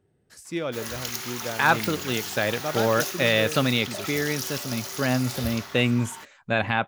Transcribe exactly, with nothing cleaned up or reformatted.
Absolutely excited for uh, so many experiences, so many friends, so many things that have